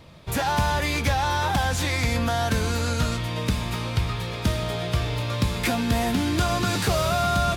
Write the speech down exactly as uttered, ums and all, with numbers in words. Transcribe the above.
旅が始まる仮面の向こう